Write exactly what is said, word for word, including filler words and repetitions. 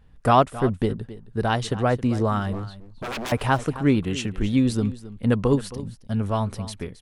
God forbid that I should write these lines, my Catholic readers should peruse them in a boasting and vaunting spirit.